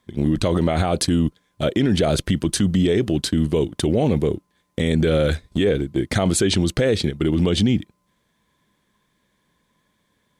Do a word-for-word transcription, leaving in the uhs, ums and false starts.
We were talking about how to uh, energize people to be able to vote, to want to vote. And, uh, yeah, the, the conversation was passionate, but it was much needed.